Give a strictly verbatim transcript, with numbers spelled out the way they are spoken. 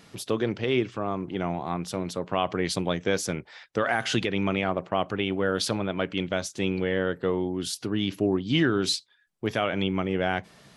I'm still getting paid from, you know, on so-and-so property, something like this. And they're actually getting money out of the property, where someone that might be investing where it goes three, four years without any money back,